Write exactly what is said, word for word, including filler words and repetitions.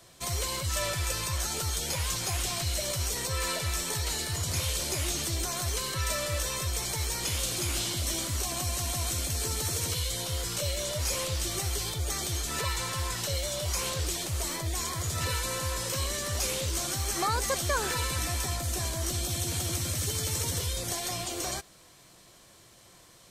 もうちょっと。